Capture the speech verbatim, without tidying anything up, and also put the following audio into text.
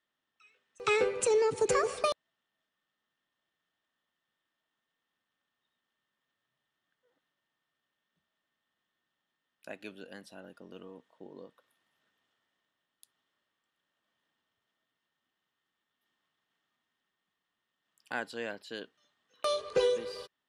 Acting awful tough. That gives the inside like a little cool look. Alright, so yeah, that's it. Peace.